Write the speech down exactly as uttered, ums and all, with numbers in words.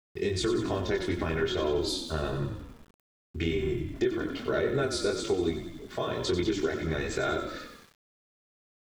in certain contexts we find ourselves um, being different, right? And that's that's totally fine. So we just recognize that.